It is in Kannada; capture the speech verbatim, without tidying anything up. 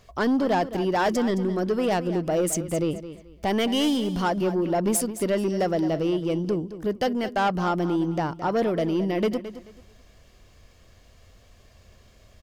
ಅಂದು ರಾತ್ರಿ ರಾಜನನ್ನು ಮದುವೆಯಾಗಲು ಬಯಸಿದ್ದರೆ ತನಗೇ ಈ ಭಾಗ್ಯವು ಲಭಿಸುತ್ತಿರಲಿಲ್ಲವಲ್ಲವೇ ಎಂದು ಕೃತಜ್ಞತಾ ಭಾವನೆಯಿಂದ ಅವರೊಡನೆ ನಡೆದು